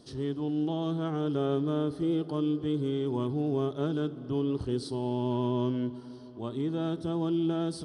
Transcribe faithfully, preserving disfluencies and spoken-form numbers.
يشهد الله على ما في قلبه وهو ألد الخصام وإذا تولى